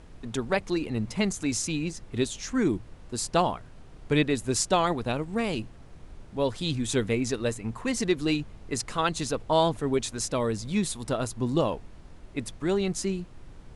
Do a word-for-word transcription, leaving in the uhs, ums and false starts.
directly and intensely sees, it is true, the star, but it is the star without a ray, while he who surveys it less inquisitively is conscious of all for which the star is useful to us below, its brilliancy,